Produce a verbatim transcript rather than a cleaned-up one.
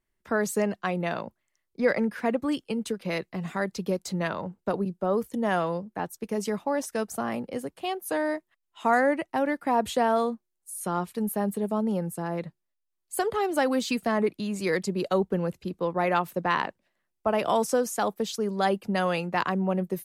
person I know. You're incredibly intricate and hard to get to know, but we both know that's because your horoscope sign is a Cancer. Hard outer crab shell, soft and sensitive on the inside. Sometimes I wish you found it easier to be open with people right off the bat, but I also selfishly like knowing that I'm one of the